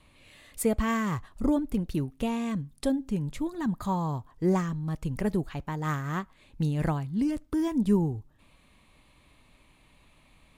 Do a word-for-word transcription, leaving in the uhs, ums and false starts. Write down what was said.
เสื้อผ้ารวมถึงผิวแก้มจนถึงช่วงลำคอลามมาถึงกระดูกไหปลาร้ามีรอยเลือดเปื้อนอยู่